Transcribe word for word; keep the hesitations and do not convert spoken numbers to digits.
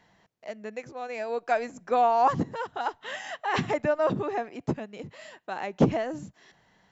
and the next morning I woke up it's gone I don't know who have eaten it but I guess